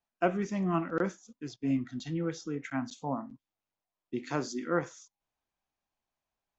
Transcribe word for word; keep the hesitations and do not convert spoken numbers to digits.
Everything on Earth is being continuously transformed, because the Earth